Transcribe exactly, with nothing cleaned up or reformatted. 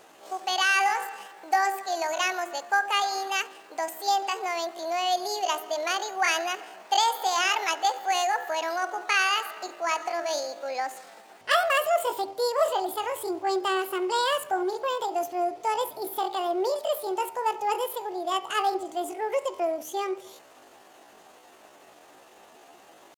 Recuperados dos kilogramos de cocaína, doscientas noventa y nueve libras de marihuana, trece armas de fuego fueron ocupadas y cuatro vehículos. Además, los efectivos realizaron cincuenta asambleas con mil cuarenta y dos productores y cerca de mil trescientas coberturas de seguridad a veintitrés rubros de producción.